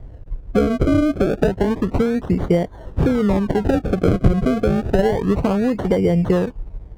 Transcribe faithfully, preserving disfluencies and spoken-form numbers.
人因子和整体区域曲线是一门不会可被研究中所有遗传物质的研究。